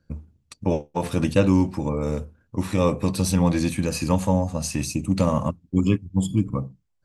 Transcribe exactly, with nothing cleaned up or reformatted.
pour offrir des cadeaux, pour euh, offrir potentiellement des études à ses enfants. Enfin, c'est, c'est tout un, un projet construit, quoi.